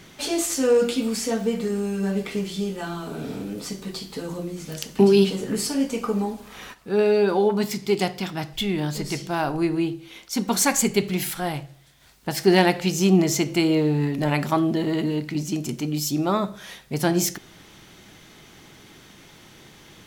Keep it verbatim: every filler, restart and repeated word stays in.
La pièce qui vous servait de, avec l'évier, là, euh, cette petite remise, là, cette petite oui. pièce, le sol était comment ? euh, Oh, mais c'était de la terre battue, hein, c'était pas... Oui, oui. C'est pour ça que c'était plus frais. Parce que dans la cuisine, c'était... Euh, dans la grande euh, cuisine, c'était du ciment, mais tandis que...